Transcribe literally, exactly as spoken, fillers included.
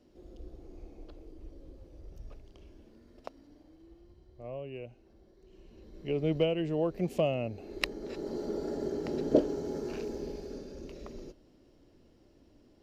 Oh yeah, those new batteries are working fine.